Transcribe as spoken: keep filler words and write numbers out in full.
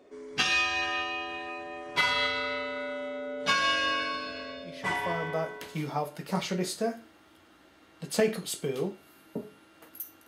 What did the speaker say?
You should find that you have the cash register, the take-up spool,